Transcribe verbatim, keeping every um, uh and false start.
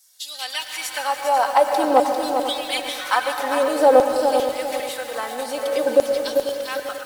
Bonjour à l'artiste rappeur Hakim Mohamed. Avec lui, nous allons parler de l'évolution de la musique urbaine.